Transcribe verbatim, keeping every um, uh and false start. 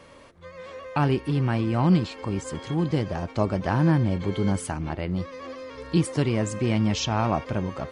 Ali ima i onih koji se trude da toga dana ne budu nasamareni. Istorija zbijanja šala prvog